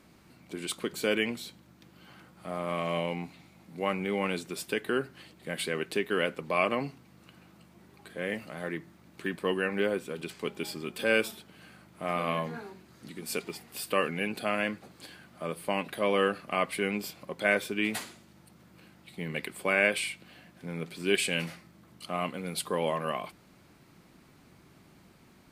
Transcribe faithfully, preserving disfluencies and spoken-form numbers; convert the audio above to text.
They're just quick settings. Um, one new one is the sticker. You can actually have a ticker at the bottom. Okay, I already pre-programmed it. I just put this as a test. Um, you can set the start and end time, uh, the font color options, opacity. You can make it flash, and then the position, um, and then scroll on or off.